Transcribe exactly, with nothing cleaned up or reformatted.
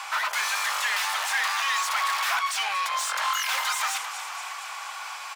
We've been in the game for ten years making bad tunes.